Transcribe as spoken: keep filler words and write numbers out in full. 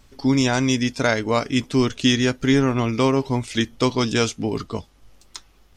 Dopo alcuni anni di tregua, i turchi riaprirono il loro conflitto con gli Asburgo.